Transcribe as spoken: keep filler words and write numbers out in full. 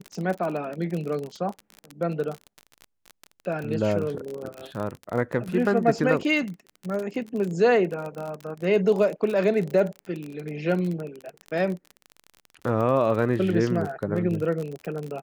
سمعت على Imagine Dragons صح؟ الباند ده بتاع لا مش الناتشورال و مش عارف، انا كان في بريفر، باند بس ما كده. اكيد ما اكيد مش ازاي ده ده ده, ده هي دغ... كل اغاني الدب اللي في الجيم اللي فاهم، اه اغاني كل الجيم بيسمع والكلام Imagine ده. Dragon والكلام ده.